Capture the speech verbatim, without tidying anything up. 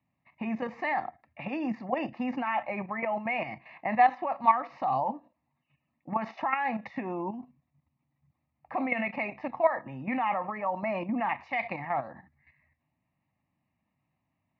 He's a simp. He's weak. He's not a real man. And that's what Marsau was trying to communicate to Courtney. You're not a real man. You're not checking her.